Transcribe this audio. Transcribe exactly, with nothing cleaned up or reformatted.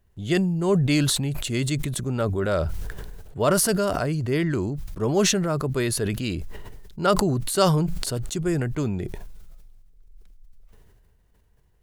ఎన్నో డీల్స్ని చేజిక్కించుకున్నా కూడా వరసగా ఐదేళ్ళు ప్రమోషన్ రాకపోయేసరికి నాకు ఉత్సాహం చచ్చిపోయినట్టు ఉంది.